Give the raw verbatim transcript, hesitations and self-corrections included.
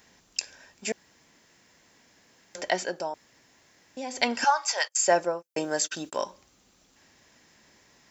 As a dom, he has encountered several famous people.